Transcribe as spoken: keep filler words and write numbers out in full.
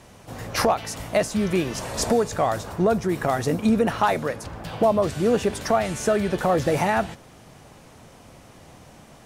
Trucks, S U Vs, sports cars, luxury cars, and even hybrids. While most dealerships try and sell you the cars they have,